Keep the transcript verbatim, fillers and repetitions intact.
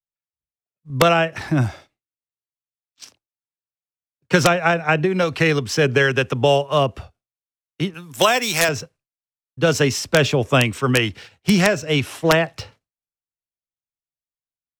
but I, because I, I I do know Caleb said there that the ball up, he, Vladdy has does a special thing for me. He has a flat